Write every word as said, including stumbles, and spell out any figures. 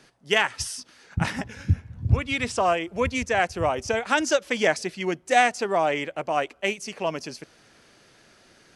Yes. Would you decide, would you dare to ride? So hands up for yes if you would dare to ride a bike eighty kilometers for